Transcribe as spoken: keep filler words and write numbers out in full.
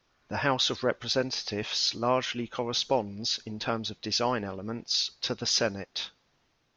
The House of Representatives largely corresponds, in terms of design elements, to the Senate.